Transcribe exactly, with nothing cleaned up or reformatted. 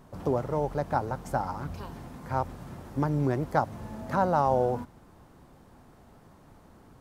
ตัวโรคและการรักษาครับมันเหมือนกับถ้าเรา